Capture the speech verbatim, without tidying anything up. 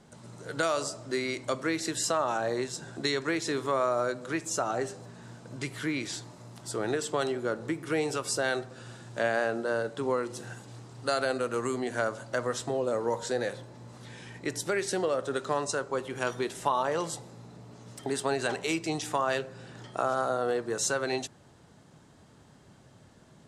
does the abrasive size, the abrasive uh, grit size decrease. So in this one you got big grains of sand, and uh, towards that end of the room you have ever smaller rocks in it. It's very similar to the concept what you have with files. This one is an eight inch file, uh, maybe a seven inch.